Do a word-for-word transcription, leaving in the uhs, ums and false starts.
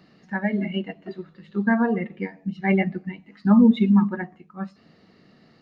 väljaheidete suhtes tugev allergia, mis väljendub näiteks nohu, silmapõletiku vastu.